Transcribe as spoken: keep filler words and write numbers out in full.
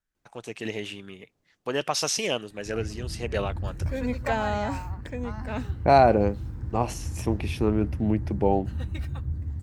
contra aquele regime. Poderia passar cem anos, mas elas iam se rebelar contra. 그니까, 그니까. Cara, nossa, isso é um questionamento muito bom.